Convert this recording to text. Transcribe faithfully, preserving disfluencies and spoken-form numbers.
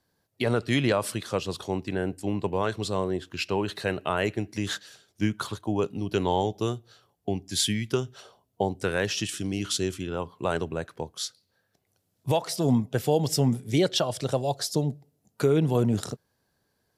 Ja, natürlich, Afrika ist als Kontinent wunderbar. Ich muss allerdings gestehen, ich kenne eigentlich wirklich gut nur den Norden und den Süden. Und der Rest ist für mich sehr viel leider Blackbox. Wachstum, bevor wir zum wirtschaftlichen Wachstum gehen, wo ich